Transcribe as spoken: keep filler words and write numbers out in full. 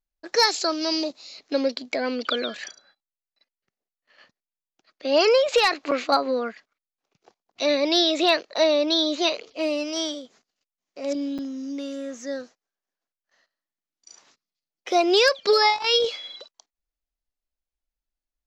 ¿Acaso no me, no me quitaron mi color? Iniciar, por favor. Inician, inician, inician, inician. Can you play?